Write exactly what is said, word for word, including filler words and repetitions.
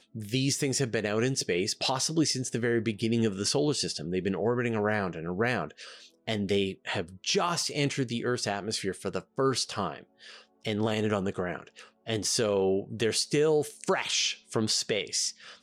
These things have been out in space, possibly since the very beginning of the solar system. They've been orbiting around and around, and they have just entered the Earth's atmosphere for the first time and landed on the ground. And so they're still fresh from space.